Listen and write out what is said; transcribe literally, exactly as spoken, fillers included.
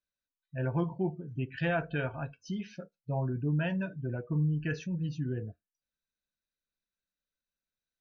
Elle regroupe des créateurs actifs dans le domaine de la communication visuelle.